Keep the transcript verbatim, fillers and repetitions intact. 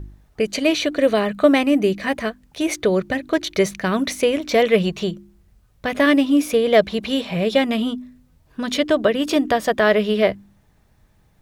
पिछले शुक्रवार को मैंने देखा था कि स्टोर पर कुछ डिस्काउंट सेल चल रही थी। पता नहीं सेल अभी भी है या नहीं। मुझे तो बड़ी चिंता सता रही है।